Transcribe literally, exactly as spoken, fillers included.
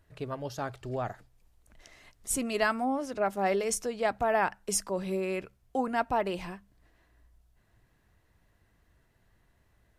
que vamos a actuar. Si miramos, Rafael, esto ya para escoger una pareja,